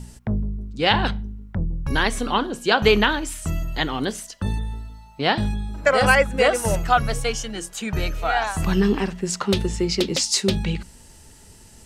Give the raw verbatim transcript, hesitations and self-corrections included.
Yeah. Nice and honest. Yeah, they're nice and honest. Yeah. This, this conversation is too big for yeah. us. Bonang Arthur's conversation is too big.